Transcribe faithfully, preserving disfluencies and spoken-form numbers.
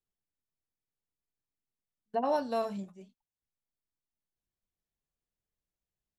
لا والله دي.